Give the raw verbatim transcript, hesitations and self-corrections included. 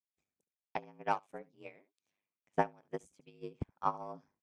I young it out for a year because I want this to be all